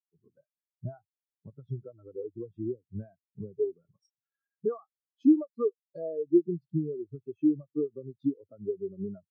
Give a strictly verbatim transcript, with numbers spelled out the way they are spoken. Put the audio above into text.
ことで、ね、また瞬間の中では一番しいですね。おめでとうございます。では、週末、えー、じゅうくにち金曜日、そして週末、土日、お誕生日の皆